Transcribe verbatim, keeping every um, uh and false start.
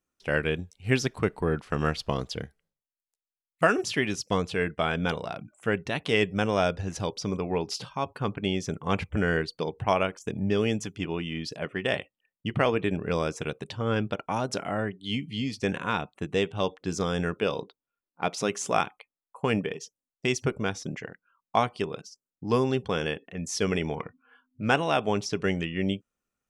Started, here's a quick word from our sponsor. Farnham Street is sponsored by MetaLab. For a decade, MetaLab has helped some of the world's top companies and entrepreneurs build products that millions of people use every day. You probably didn't realize it at the time, but odds are you've used an app that they've helped design or build. Apps like Slack, Coinbase, Facebook Messenger, Oculus, Lonely Planet, and so many more. MetaLab wants to bring their unique